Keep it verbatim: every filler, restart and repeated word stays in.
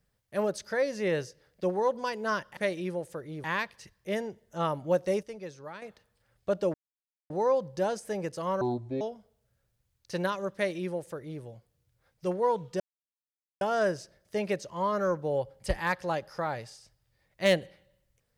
And what's crazy is the world might not pay evil for evil, act in um, what they think is right, but the world does think it's honorable to not repay evil for evil. The world does think it's honorable to act like Christ. And